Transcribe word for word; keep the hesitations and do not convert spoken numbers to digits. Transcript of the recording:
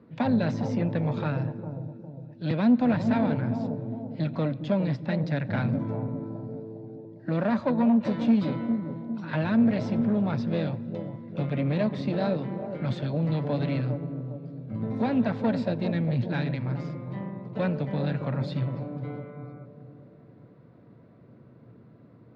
La espalda se siente mojada. Levanto las sábanas. El colchón está encharcado. Lo rajo con un cuchillo. Alambres y plumas veo. Lo primero oxidado, lo segundo podrido. Cuánta fuerza tienen mis lágrimas. Cuánto poder corrosivo.